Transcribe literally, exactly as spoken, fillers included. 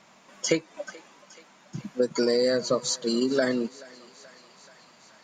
Thick with layers of steel and